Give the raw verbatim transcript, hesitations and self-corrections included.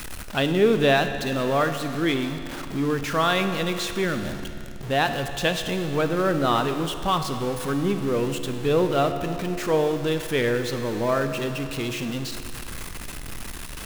I knew that, in a large degree, we were trying an experiment, that of testing whether or not it was possible for Negroes to build up and control the affairs of a large education institution.